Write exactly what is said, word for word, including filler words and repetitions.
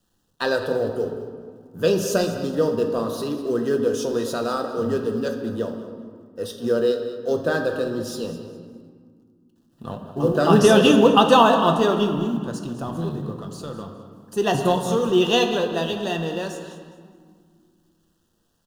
à la Toronto. vingt-cinq millions dépensés au lieu de, sur les salaires au lieu de neuf millions. Est-ce qu'il y aurait autant d'académiciens? Non. Autant en, théorie, oui. En, théorie, en théorie, oui, parce qu'il t'en faut des cas comme ça. Tu sais, la sponsor, les règles, la règle de la M L S,